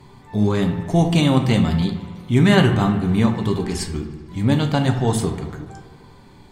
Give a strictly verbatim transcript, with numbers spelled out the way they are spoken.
応援・貢献をテーマに夢ある番組をお届けする夢の種放送局。